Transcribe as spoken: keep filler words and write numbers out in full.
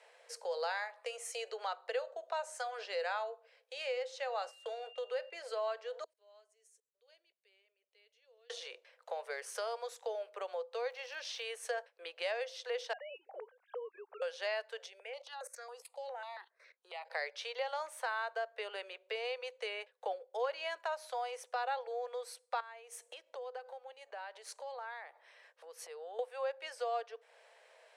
escolar tem sido uma preocupação geral e este é o assunto do episódio do Vozes do M P M T de hoje. Conversamos com o promotor de justiça Miguel Schlecharenko sobre o projeto de mediação escolar e a cartilha lançada pelo M P M T com orientações para alunos, pais e toda a comunidade escolar. Você ouve o episódio